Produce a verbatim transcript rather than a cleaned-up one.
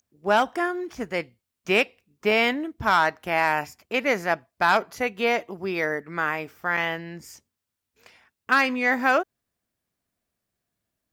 Welcome to the Dick Den Podcast. It is about to get weird, my friends. I'm your host.